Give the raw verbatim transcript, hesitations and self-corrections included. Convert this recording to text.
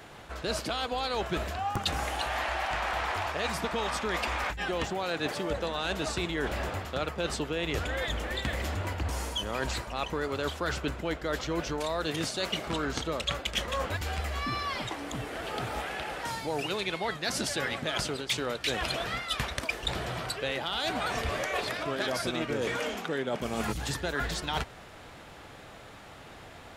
This time wide open. Ends the cold streak. Goes one out of two at the line, the senior out of Pennsylvania. The Orange operate with their freshman point guard Joe Girard at his second career start. More willing and a more necessary passer this year, I think. Boeheim. Great up and under. Great up and under. Just better, just not.